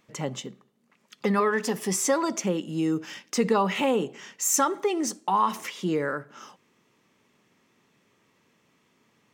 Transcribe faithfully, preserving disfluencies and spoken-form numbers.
attention. In order to facilitate you to go, hey, something's off here.